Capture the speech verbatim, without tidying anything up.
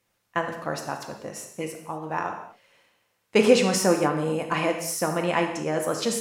And of course, that's what this is all about. Vacation was so yummy. I had so many ideas. Let's just